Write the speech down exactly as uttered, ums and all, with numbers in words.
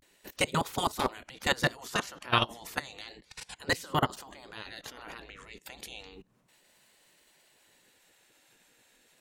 get your thoughts on it, because it was such a powerful thing, and, and this is what I was talking about. It kind of had me rethinking